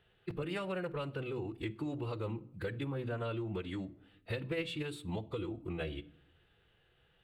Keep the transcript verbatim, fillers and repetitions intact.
ఈ పర్యావరణ ప్రాంతంలో ఎక్కువ భాగం గడ్డి మైదానాలు మరియు హెర్బేషియస్ మొక్కలు ఉన్నాయి.